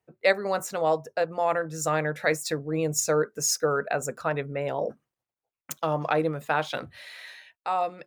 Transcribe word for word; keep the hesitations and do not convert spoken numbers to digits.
every once in a while, a modern designer tries to reinsert the skirt as a kind of male um, item of fashion. Um,